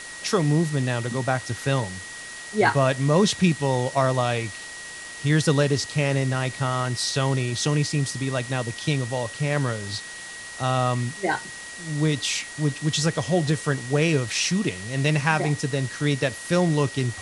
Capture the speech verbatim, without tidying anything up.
retro movement now to go back to film. Yeah. But most people are like, here's the latest Canon, Nikon, Sony. Sony seems to be like now the king of all cameras. Um, yeah. Which, which, which is like a whole different way of shooting, and then having yeah. to then create that film look in